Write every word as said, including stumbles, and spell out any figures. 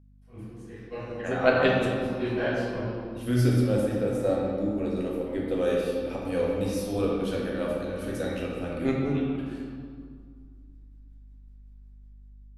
Und es ist echt was Also, ja, äh, ich also, ich merke schon. ich wüsste zumindest nicht, dass es da 'n Buch oder so davon gibt, aber ich habe mich auch nicht so damit beschäftigt. Ich habe mir auf Netflix angeschaut und fand ihn irgendwie Mhm. gut.